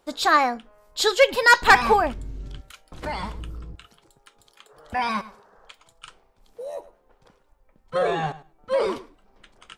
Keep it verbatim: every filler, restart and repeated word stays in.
The child. Children cannot parkour. Bruh. Bruh. Bruh. Bruh.